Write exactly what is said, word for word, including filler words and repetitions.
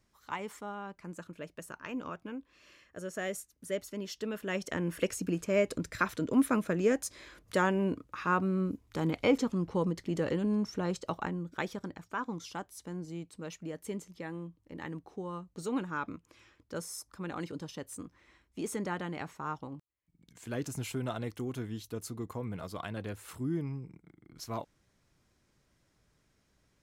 reifer, kann Sachen vielleicht besser einordnen. Also das heißt, selbst wenn die Stimme vielleicht an Flexibilität und Kraft und Umfang verliert, dann haben deine älteren ChormitgliederInnen vielleicht auch einen reicheren Erfahrungsschatz, wenn sie zum Beispiel jahrzehntelang in einem Chor gesungen haben. Das kann man ja auch nicht unterschätzen. Wie ist denn da deine Erfahrung? Vielleicht ist eine schöne Anekdote, wie ich dazu gekommen bin. Also einer der frühen, es war